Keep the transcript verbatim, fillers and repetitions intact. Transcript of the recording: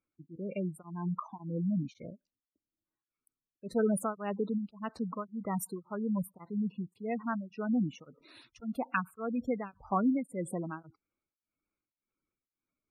دیگه الزاماً کامل نمیشه. به طور مثال باید بدونیم که حتی گاهی دستورهای مستقیم هیتلر هم اجرا نمیشد، چون که افرادی که در پایین سلسله مراتب